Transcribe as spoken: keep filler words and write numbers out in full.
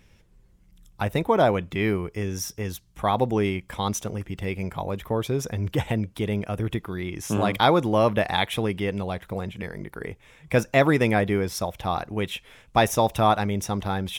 I think what I would do is is probably constantly be taking college courses and, and getting other degrees. Mm-hmm. Like, I would love to actually get an electrical engineering degree, because everything I do is self-taught, which by self-taught, I mean sometimes